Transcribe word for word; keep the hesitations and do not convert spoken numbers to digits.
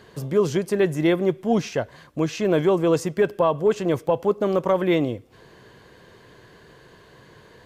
Сбил жителя деревни Пуща. Мужчина вел велосипед по обочине в попутном направлении.